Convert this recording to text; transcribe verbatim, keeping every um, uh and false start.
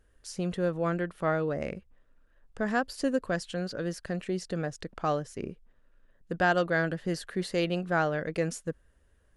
seemed to have wandered far away, perhaps to the questions of his country's domestic policy, the battleground of his crusading valor against the